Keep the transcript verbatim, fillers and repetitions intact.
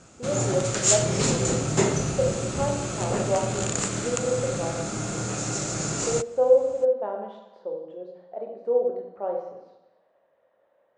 They sold to the famished soldiers at exorbitant prices.